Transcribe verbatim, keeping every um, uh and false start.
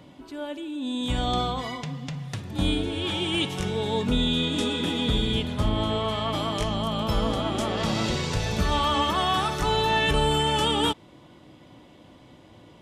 这里有一处蜜塘，大海路。